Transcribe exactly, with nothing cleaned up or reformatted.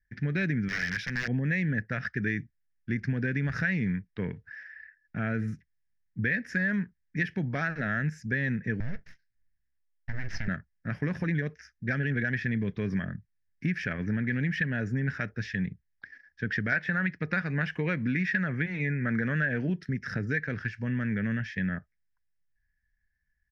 להתמודד עם דברים, יש לנו הורמוני מתח כדי להתמודד עם החיים, טוב. אז בעצם יש פה בלנס בין ערות ורצונה. אנחנו לא יכולים להיות גם ערים וגם ישנים באותו זמן. אי אפשר, זה מנגנונים שמאזנים אחד את השני. עכשיו, כשבעיית שינה מתפתחת, מה שקורה, בלי שנבין, מנגנון הערות מתחזק על חשבון מנגנון השינה.